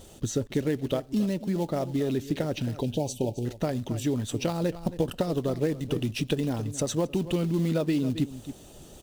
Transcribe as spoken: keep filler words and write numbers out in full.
che reputa inequivocabile l'efficacia nel contrasto alla povertà e inclusione sociale apportato dal reddito di cittadinanza, soprattutto nel duemilaventi.